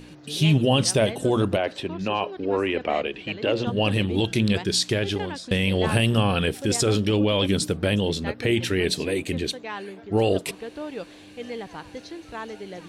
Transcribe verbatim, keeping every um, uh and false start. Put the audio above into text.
he wants that quarterback to not worry about it. He doesn't want him looking at the schedule and saying, well, hang on, if this doesn't go well against the Bengals and the Patriots, well, they can just roll.